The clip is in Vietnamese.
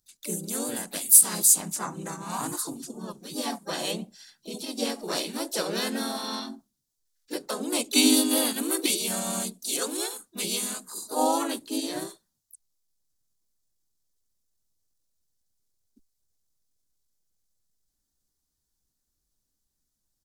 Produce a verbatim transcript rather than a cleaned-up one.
Kiểu như là bạn xài sản phẩm đó nó không phù hợp với da của bạn, khiến cho da của bạn nó trở lên, ơ, kích ứng này kia nên là nó mới bị, ờ, dị ứng á, bị, ờ, khô này kia á.